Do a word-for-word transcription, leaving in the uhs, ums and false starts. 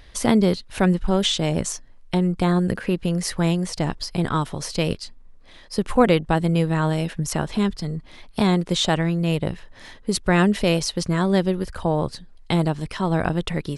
descended from the post-chaise and down the creeping, swaying steps in awful state, supported by the new valet from Southampton and the shuddering native, whose brown face was now livid with cold and of the color of a turkey